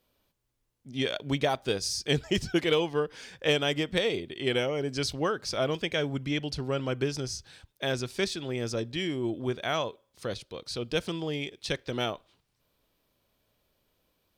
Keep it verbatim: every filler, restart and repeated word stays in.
yeah, we got this, and they took it over, and I get paid, you know, and it just works. I don't think I would be able to run my business as efficiently as I do without FreshBooks. So definitely check them out.